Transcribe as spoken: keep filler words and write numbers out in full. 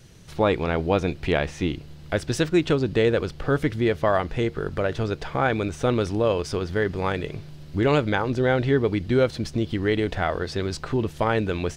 flight when I wasn't P I C. I specifically chose a day that was perfect V F R on paper, but I chose a time when the sun was low, so it was very blinding. We don't have mountains around here, but we do have some sneaky radio towers, and it was cool to find them with